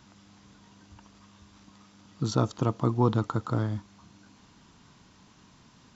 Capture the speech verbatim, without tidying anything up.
Завтра погода какая?